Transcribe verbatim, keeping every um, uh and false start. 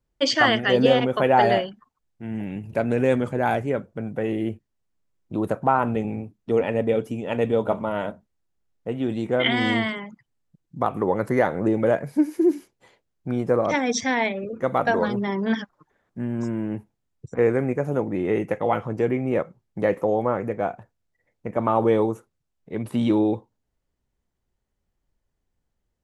ไม่ใช่จำค่ะแยเนื้อเรื่องไม่กออกไปเลยค่อยได้แล้วอืมจำเนื้อเรื่องไม่ค่อยได้ที่แบบมันไปอยู่จากบ้านหนึ่งโยนแอนนาเบลทิ้งแอนนาเบลกลับมาแล้วอยู่ดีก็อ่มีาบัตรหลวงกันทุกอย่างลืมไปแล้วมีตลอดใช่ใช่ก็บัตรหลวงประมาณนั้นค่ะอืมเออเรื่องนี้ก็สนุกดีไอ้จักรวาลคอนเจอริงเนี่ยแบบใหญ่โตมากอย่างกับอย่างกับมาเวล เอ็ม ซี ยู